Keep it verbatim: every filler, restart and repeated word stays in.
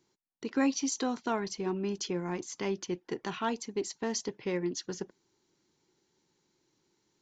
The greatest authority on meteorites stated that the height of its first appearance was about